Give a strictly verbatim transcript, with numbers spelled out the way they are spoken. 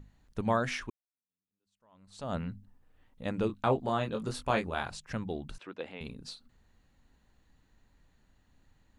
The marsh was in the strong sun, and the outline of the spyglass trembled through the haze.